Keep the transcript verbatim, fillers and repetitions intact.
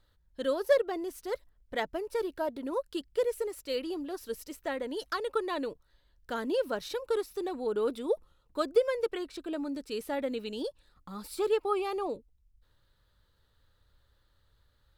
Roger Bannister ప్రపంచ రికార్డును కిక్కిరిసిన స్టేడియంలో సృష్టిస్తాడని అనుకున్నాను, కానీ వర్షం కురుస్తున్న ఓ రోజు కొద్దిమంది ప్రేక్షకుల ముందు చేసాడని విని ఆశ్చర్యపోయాను.